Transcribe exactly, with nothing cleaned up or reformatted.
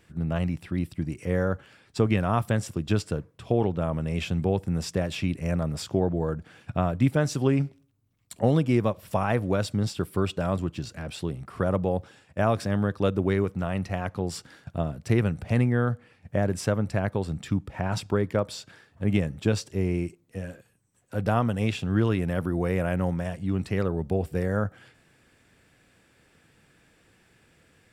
ninety-three through the air. So again, offensively, just a total domination, both in the stat sheet and on the scoreboard. Uh, defensively, only gave up five Westminster first downs, which is absolutely incredible. Alex Emmerich led the way with nine tackles. Uh, Taven Penninger added seven tackles and two pass breakups. And again, just a, a, a domination really in every way. And I know, Matt, you and Taylor were both there.